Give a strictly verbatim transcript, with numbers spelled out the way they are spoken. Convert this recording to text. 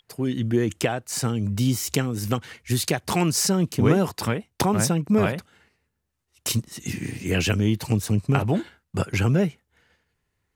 quatre, cinq, dix, quinze, vingt, jusqu'à trente-cinq oui. meurtres. Oui. trente-cinq ouais. meurtres. Ouais. Il n'y a jamais eu trente-cinq meurtres. Ah bon ? Bah, jamais.